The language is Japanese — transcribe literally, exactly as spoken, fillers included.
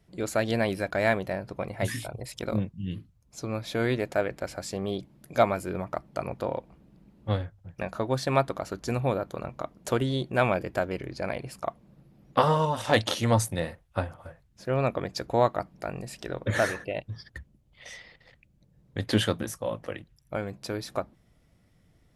良さげな居酒屋みたいなところに入ったんですけうど、んうん。その醤油で食べた刺身がまずうまかったのと、はい。なんか鹿児島とかそっちの方だとなんか鶏生で食べるじゃないですか。ああ、はい、聞きますね。はいはい。それもなんかめっちゃ怖かったんですけど、食べて、めっちゃ美味しかったですか、やっぱり。あれめっちゃ美味しかった。